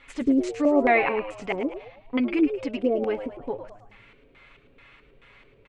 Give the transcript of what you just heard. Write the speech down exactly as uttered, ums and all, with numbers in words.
to be Strawberry Accident, and good to begin with, of course.